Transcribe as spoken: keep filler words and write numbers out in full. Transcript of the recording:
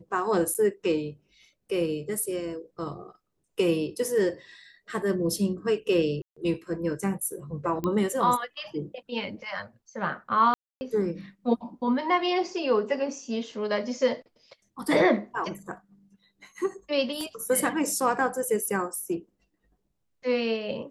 吧，或者是给给那些呃给就是他的母亲会给女朋友这样子红包，我们没有这种哦，第一次习俗。见面这样是吧？哦，对，我我们那边是有这个习俗的，就是哦对，我知道我知道，对第一次，时常会刷到这些消息。对，